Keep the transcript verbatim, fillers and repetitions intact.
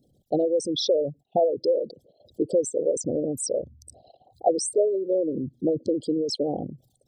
and I wasn't sure how I did because there was no answer. I was slowly learning my thinking was wrong.